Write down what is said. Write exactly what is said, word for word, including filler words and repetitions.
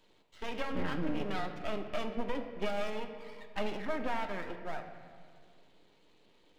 They don't have to be milk. And, and to this day, I mean, her daughter is what,